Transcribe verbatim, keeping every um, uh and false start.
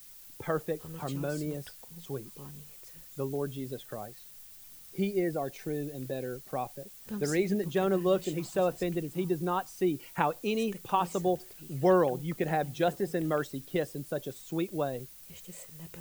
perfect, harmonious sweep, the Lord Jesus Christ. He is our true and better prophet. The reason that Jonah looked and he's so offended is he does not see how any possible world you could have justice and mercy kiss in such a sweet way